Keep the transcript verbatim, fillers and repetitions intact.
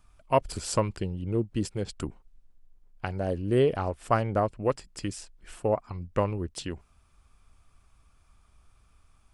up to something you know business to, and I lay I'll find out what it is before I'm done with you.